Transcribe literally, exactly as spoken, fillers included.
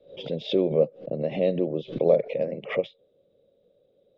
in silver, and the handle was black and encrusted